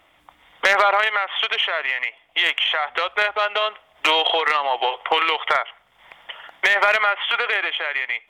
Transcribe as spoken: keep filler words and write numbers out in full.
محورهای مسعود شریانی: یک شهداد مهربندان، دو خرم آباد پل لختر. محور مسعود غیر شریانی: